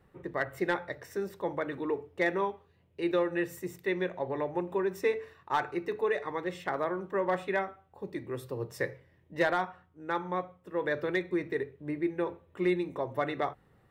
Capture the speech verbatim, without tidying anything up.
করতে পারছি না এক্সচেঞ্জ কোম্পানিগুলো কেন এই ধরনের সিস্টেমের অবলম্বন করেছে, আর এতে করে আমাদের সাধারণ প্রবাসীরা ক্ষতিগ্রস্ত হচ্ছে, যারা নামমাত্র বেতনে কুয়েতের বিভিন্ন ক্লিনিং কোম্পানি বা